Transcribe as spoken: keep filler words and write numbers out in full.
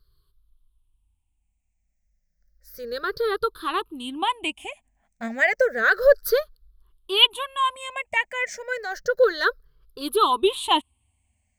সিনেমাটার এত খারাপ নির্মাণ দেখে আমার এত রাগ হচ্ছে। এর জন্য আমি আমার টাকা আর সময় নষ্ট করলাম, এ যে অবিশ্বাস্য!